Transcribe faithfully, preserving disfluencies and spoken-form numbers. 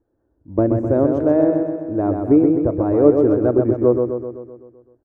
בניסיון שלהם להבין את הבעיות של ה-דאבליו שלוש